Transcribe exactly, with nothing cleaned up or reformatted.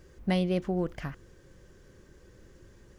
ไม่ได้พูดค่ะ